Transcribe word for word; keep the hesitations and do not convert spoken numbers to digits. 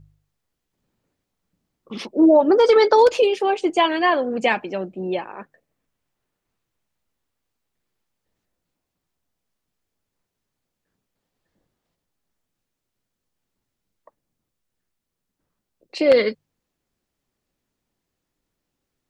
我们在这边都听说是加拿大的物价比较低呀。这